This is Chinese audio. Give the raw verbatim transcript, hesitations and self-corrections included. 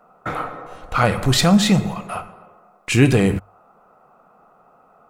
他也不相信我了，只得